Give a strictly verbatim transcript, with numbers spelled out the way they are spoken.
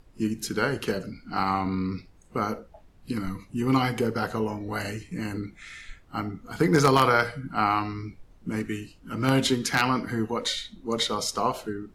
you today, Kevin. Um, but, you know, you and I go back a long way, and um, I think there's a lot of um, maybe emerging talent who watch watch our stuff, who